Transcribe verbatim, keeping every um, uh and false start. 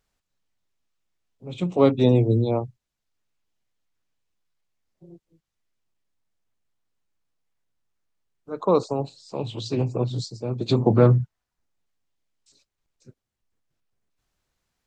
Je pourrais bien y venir. D'accord, sans, sans souci, sans souci, c'est un petit problème.